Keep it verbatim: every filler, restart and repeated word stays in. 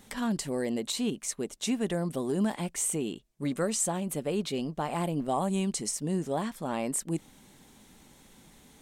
Contour in the cheeks with Juvederm Voluma X C. Reverse signs of aging by adding volume to smooth laugh lines with